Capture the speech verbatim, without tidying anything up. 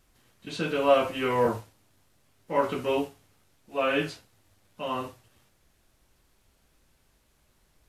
You set up your portable lights on.